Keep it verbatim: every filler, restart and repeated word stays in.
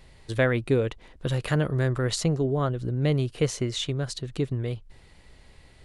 was very good, but I cannot remember a single one of the many kisses she must have given me.